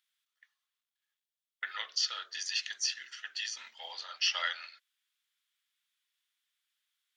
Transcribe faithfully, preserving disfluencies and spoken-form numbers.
Benutzer, die sich gezielt für diesen Browser entscheiden,